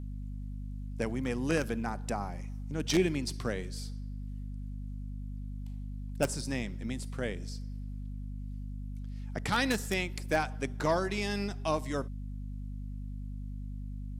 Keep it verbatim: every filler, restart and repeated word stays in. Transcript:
that we may live and not die. You know, Judah means praise. That's his name. It means praise. I kind of think that the guardian of your